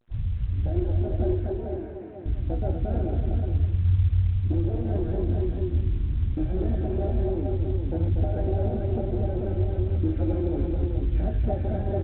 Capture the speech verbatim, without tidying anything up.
حتى